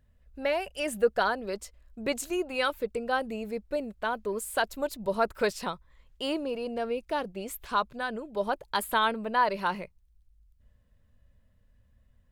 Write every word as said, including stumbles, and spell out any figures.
ਮੈਂ ਇਸ ਦੁਕਾਨ ਵਿੱਚ ਬਿਜਲੀ ਦੀਆਂ ਫਿਟਿੰਗਾਂ ਦੀ ਵਿਭਿੰਨਤਾ ਤੋਂ ਸੱਚਮੁੱਚ ਬਹੁਤ ਖੁਸ਼ ਹਾਂ। ਇਹ ਮੇਰੇ ਨਵੇਂ ਘਰ ਦੀ ਸਥਾਪਨਾ ਨੂੰ ਬਹੁਤ ਅਸਾਨ ਬਣਾ ਰਿਹਾ ਹੈ।